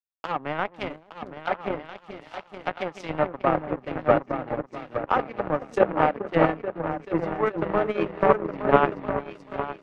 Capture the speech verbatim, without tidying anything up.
Oh man, I can't, oh man, I can't, I can't, I can't, I can't say enough about good things about C N F T. I'll give him a seven out of ten. Is he worth the money? Probably not.